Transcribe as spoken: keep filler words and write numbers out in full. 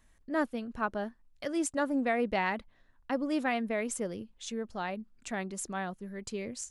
Nothing, Papa. At least nothing very bad. I believe I am very silly, she replied, trying to smile through her tears.